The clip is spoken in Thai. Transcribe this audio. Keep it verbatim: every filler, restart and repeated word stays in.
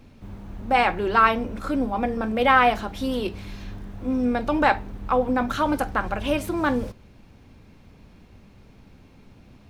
แบบหรือลายคือหนูว่ามันมันไม่ได้อะค่ะพี่มันต้องแบบเอานำเข้ามาจากต่างประเทศซึ่งมัน